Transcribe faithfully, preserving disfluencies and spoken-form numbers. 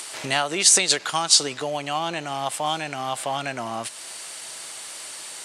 Now these things are constantly going on and off, on and off, on and off.